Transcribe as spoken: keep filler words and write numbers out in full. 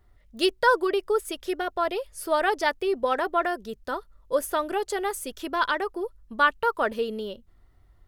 ଗୀତଗୁଡ଼ିକୁ ଶିଖିବା ପରେ ସ୍ୱରଜାତି ବଡ଼ ବଡ଼ ଗୀତ ଓ ସଂରଚନା ଶିଖିବା ଆଡ଼କୁ ବାଟ କଢ଼େଇ ନିଏ ।